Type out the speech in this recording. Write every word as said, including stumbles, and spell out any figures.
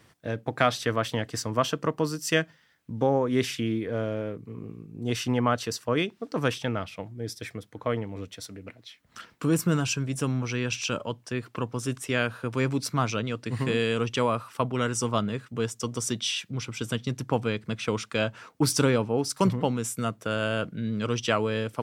pokażcie właśnie, jakie są wasze propozycje, bo jeśli, e, jeśli nie macie swojej, no to weźcie naszą. My jesteśmy spokojni, możecie sobie brać. Powiedzmy naszym widzom może jeszcze o tych propozycjach Województw Marzeń, o tych mhm. rozdziałach fabularyzowanych, bo jest to dosyć, muszę przyznać, nietypowe jak na książkę ustrojową. Skąd mhm. pomysł na te rozdziały